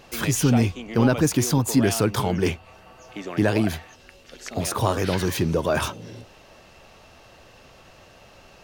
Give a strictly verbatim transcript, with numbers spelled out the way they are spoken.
frissonné et on a presque senti le sol trembler. Il arrive. On se croirait dans un film d'horreur.